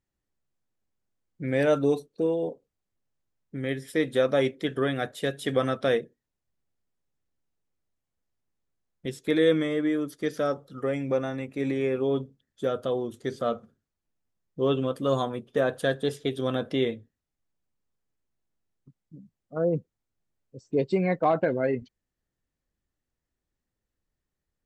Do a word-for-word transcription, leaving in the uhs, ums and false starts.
मेरा दोस्त तो मेरे से ज्यादा इतनी ड्राइंग अच्छी अच्छी बनाता है। इसके लिए मैं भी उसके साथ ड्राइंग बनाने के लिए रोज जाता हूँ उसके साथ। रोज मतलब हम इतने अच्छे अच्छे स्केच बनाती है। भाई स्केचिंग एक आर्ट है भाई।